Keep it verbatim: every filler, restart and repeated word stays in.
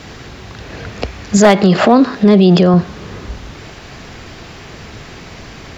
Задний фон на видео.